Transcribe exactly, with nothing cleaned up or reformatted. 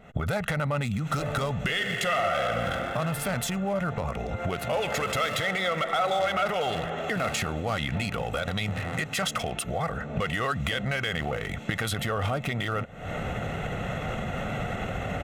With that kind of money, you could go big time on a fancy water bottle with ultra titanium alloy metal. You're not sure why you need all that. I mean, it just holds water. But you're getting it anyway, because if you're hiking near an